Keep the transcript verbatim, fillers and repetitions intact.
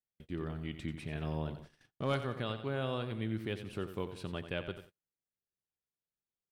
do her own YouTube channel. And my wife and I were kind of like, well, maybe if we had some sort of focus, something like that. But